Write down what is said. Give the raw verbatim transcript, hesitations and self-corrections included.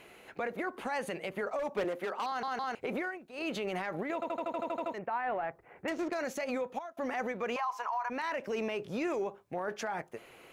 But if you're present, if you're open, if you're on, on, on, if you're engaging and have real dialect, this is going to set you apart from everybody else and automatically make you more attractive.